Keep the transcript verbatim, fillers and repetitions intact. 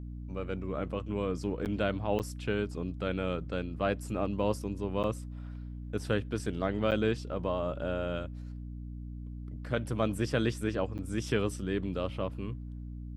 Weil wenn du einfach nur so in deinem Haus chillst und deine, deinen Weizen anbaust und sowas, ist vielleicht ein bisschen langweilig, aber äh, könnte man sicherlich sich auch ein sicheres Leben da schaffen.